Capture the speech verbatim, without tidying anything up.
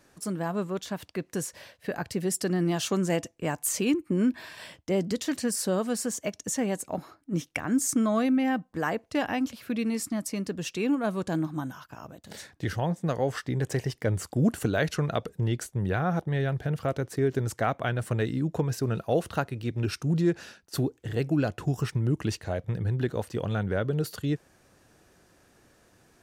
Und Werbewirtschaft gibt es für Aktivistinnen ja schon seit Jahrzehnten. Der Digital Services Act ist ja jetzt auch nicht ganz neu mehr. Bleibt der eigentlich für die nächsten Jahrzehnte bestehen oder wird dann nochmal nachgearbeitet? Die Chancen darauf stehen tatsächlich ganz gut. Vielleicht schon ab nächstem Jahr, hat mir Jan Penfrath erzählt, denn es gab eine von der E U-Kommission in Auftrag gegebene Studie zu regulatorischen Möglichkeiten im Hinblick auf die Online-Werbeindustrie.